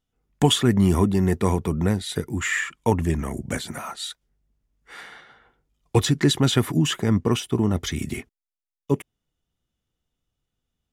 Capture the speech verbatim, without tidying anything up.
Poslední hodiny tohoto dne se už odvinou bez nás. Ocitli jsme se v úzkém prostoru na přídi.